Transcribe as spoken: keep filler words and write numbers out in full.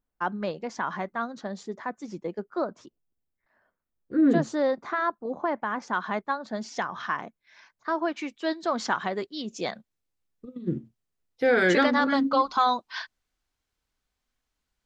把每个小孩当成是他自己的一个个体，就嗯是他不会把小孩当成小孩，他会去尊重小孩的意见，嗯，就是去跟他们让他们沟通。